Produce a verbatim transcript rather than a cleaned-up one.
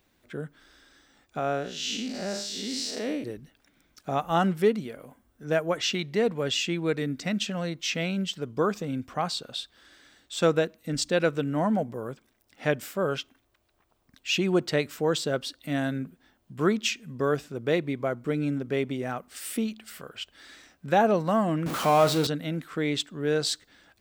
Uh, stated uh, on video that what she did was she would intentionally change the birthing process so that instead of the normal birth, head first, she would take forceps and breech birth the baby by bringing the baby out feet first. That alone causes an increased risk